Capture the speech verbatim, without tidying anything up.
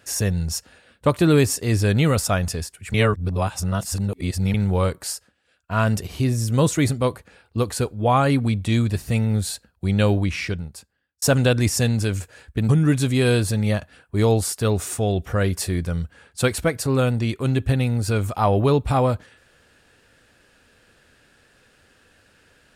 sins. Doctor Lewis is a neuroscientist, which works, and his most recent book looks at why we do the things we know we shouldn't. Seven deadly sins have been hundreds of years, and yet we all still fall prey to them. So expect to learn the underpinnings of our willpower,